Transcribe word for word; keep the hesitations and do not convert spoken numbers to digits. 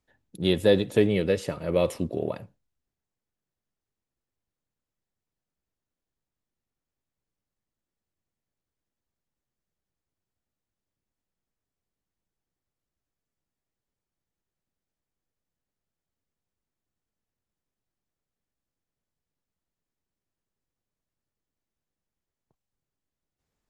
也在最近有在想要不要出国玩。